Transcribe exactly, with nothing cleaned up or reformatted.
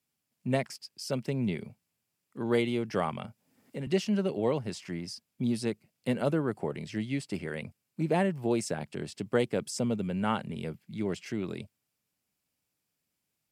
Next, something new. Radio drama. In addition to the oral histories, music, and other recordings you're used to hearing, we've added voice actors to break up some of the monotony of yours truly.